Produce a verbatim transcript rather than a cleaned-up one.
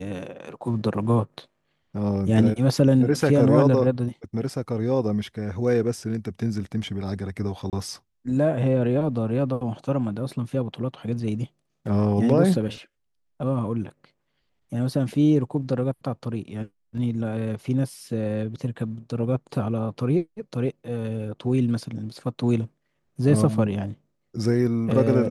آه، ركوب الدراجات. اه، انت يعني مثلا بتمارسها في انواع كرياضة؟ للرياضه دي. بتمارسها كرياضة مش كهواية بس ان انت بتنزل تمشي بالعجلة كده وخلاص؟ لا، هي رياضه رياضه محترمه، ده اصلا فيها بطولات وحاجات زي دي. اه يعني والله. بص يا باشا، اه هقول لك. يعني مثلا في ركوب دراجات على الطريق، يعني ال- في ناس آه، بتركب دراجات على طريق طريق آه، طويل، مثلا مسافات طويلة، زي اه، سفر يعني. زي الراجل